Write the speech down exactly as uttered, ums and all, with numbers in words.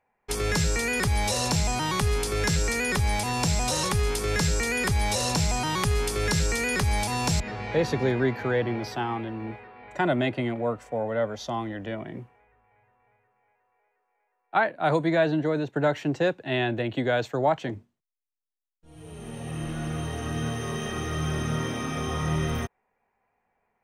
Basically recreating the sound and kind of making it work for whatever song you're doing. All right, I hope you guys enjoyed this production tip, and thank you guys for watching.